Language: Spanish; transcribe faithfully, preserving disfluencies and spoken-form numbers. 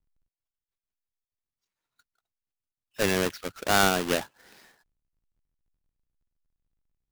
En el Xbox. Ah, ya.